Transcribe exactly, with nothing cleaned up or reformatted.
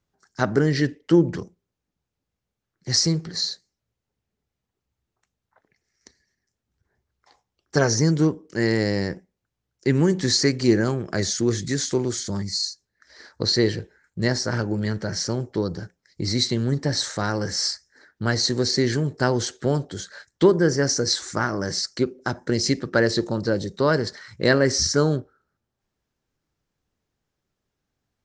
abrange tudo. É simples. Trazendo, é, e muitos seguirão as suas dissoluções. Ou seja, nessa argumentação toda, existem muitas falas, mas se você juntar os pontos, todas essas falas, que a princípio parecem contraditórias, elas são